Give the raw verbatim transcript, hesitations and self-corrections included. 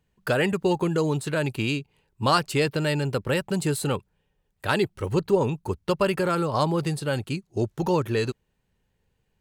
Current పోకుండా ఉంచడానికి మా చేతనైనంత ప్రయత్నం చేస్తున్నాం, కానీ ప్రభుత్వం కొత్త పరికరాలు ఆమోదించడానికి ఒప్పుకోవట్లేదు.